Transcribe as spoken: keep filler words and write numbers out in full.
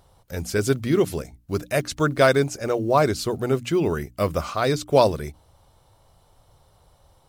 and says it beautifully with expert guidance and a wide assortment of jewelry of the highest quality.